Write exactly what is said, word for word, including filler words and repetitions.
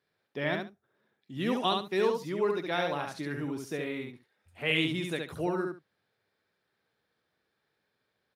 Dan, you on Fields, you were the guy last year who was saying, hey, he's a quarter